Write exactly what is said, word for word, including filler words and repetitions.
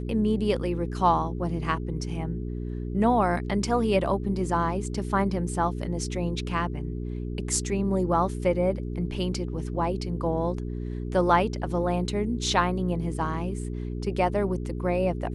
immediately recall what had happened to him, nor until he had opened his eyes to find himself in a strange cabin, extremely well fitted and painted with white and gold, the light of a lantern shining in his eyes, together with the gray of the